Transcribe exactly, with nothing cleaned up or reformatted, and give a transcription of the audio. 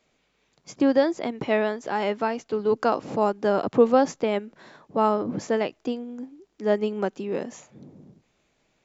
students and parents are advised to look out for the approval stamp while selecting learning materials